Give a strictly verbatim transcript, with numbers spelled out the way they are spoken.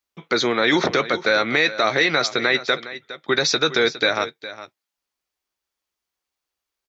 Õppesuuna juhtõpetaja Meta Heinaste näitab, kuidas seda tööd teha.